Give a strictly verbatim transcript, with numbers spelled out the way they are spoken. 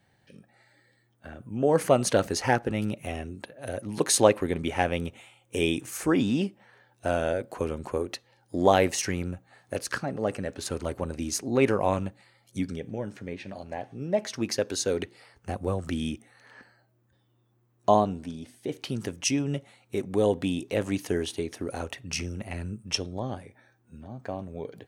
Uh, more fun stuff is happening, and uh, looks like we're going to be having a free, uh, quote-unquote, live stream that's kind of like an episode like one of these later on. You can get more information on that next week's episode. That will be on the fifteenth of June. It will be every Thursday throughout June and July. Knock on wood.